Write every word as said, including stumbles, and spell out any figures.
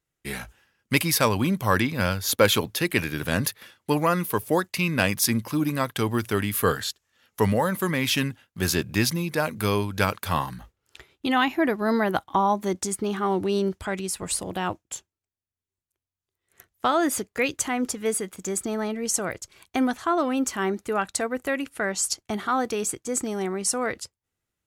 Yeah. Mickey's Halloween Party, a special ticketed event, will run for fourteen nights including October thirty-first. For more information, visit disney dot go dot com. You know, I heard a rumor that all the Disney Halloween parties were sold out. Fall is a great time to visit the Disneyland Resort, and with Halloween time through October thirty-first and holidays at Disneyland Resort,